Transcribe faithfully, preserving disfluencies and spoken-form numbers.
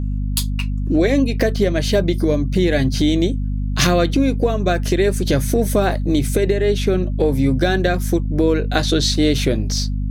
Wengi kati ya mashabiki wa mpira nchini hawajui kwamba kirefu cha FUFA ni Federation of Uganda Football Associations.